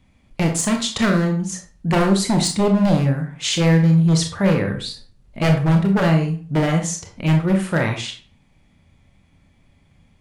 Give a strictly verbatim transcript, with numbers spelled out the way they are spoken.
At such times, those who stood near shared in his prayers and went away blessed and refreshed.